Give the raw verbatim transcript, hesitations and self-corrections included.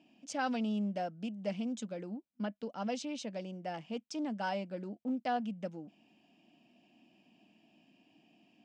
ಮೇಲ್ಛಾವಣಿಯಿಂದ ಬಿದ್ದ ಹೆಂಚುಗಳು ಮತ್ತು ಅವಶೇಷಗಳಿಂದ ಹೆಚ್ಚಿನ ಗಾಯಗಳು ಉಂಟಾಗಿದ್ದವು.